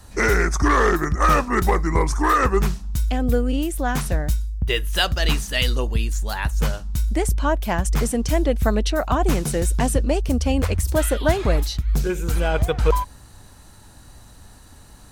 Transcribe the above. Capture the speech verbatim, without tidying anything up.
It's Kraven! Everybody loves Kraven! And Louise Lasser. Did somebody say Louise Lasser? This podcast is intended for mature audiences as it may contain explicit language. This is not the...